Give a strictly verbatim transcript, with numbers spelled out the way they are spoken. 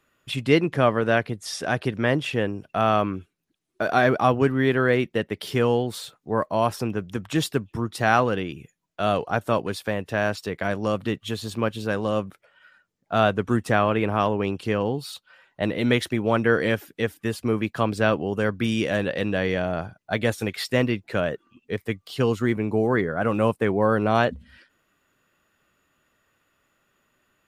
But you didn't cover that I could I could mention. Um, I I would reiterate that the kills were awesome. The the just the brutality uh, I thought was fantastic. I loved it just as much as I loved uh, the brutality in Halloween Kills. And it makes me wonder if if this movie comes out, will there be an, an a uh, I guess an extended cut if the kills were even gorier? I don't know if they were or not.